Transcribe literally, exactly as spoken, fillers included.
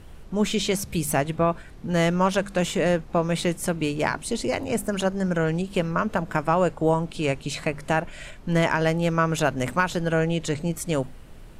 musi się spisać, bo może ktoś pomyśleć sobie, ja przecież ja nie jestem żadnym rolnikiem, mam tam kawałek łąki, jakiś hektar, ale nie mam żadnych maszyn rolniczych, nic nie